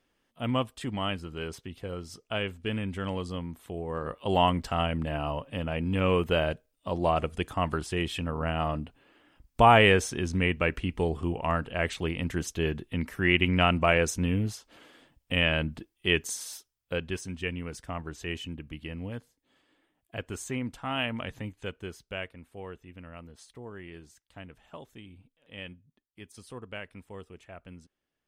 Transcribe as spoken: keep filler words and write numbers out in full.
I'm of two minds of this because I've been in journalism for a long time now, and I know that a lot of the conversation around bias is made by people who aren't actually interested in creating non-biased news, and it's a disingenuous conversation to begin with. At the same time, I think that this back and forth, even around this story, is kind of healthy, and it's a sort of back and forth which happens